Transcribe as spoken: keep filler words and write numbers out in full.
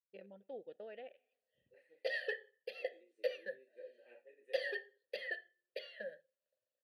Cái món tủ của tôi đấy.